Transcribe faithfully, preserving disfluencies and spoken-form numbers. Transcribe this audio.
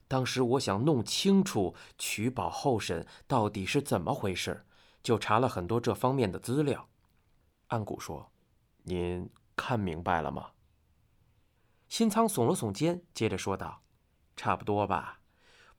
当时我想弄清楚取保候审到底是怎么回事，就查了很多这方面的资料。岸谷说：“您看明白了吗？”新仓耸了耸肩，接着说道：“差不多吧。